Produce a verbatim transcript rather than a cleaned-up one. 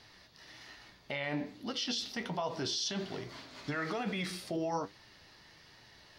And let's just think about this simply. There are going to be four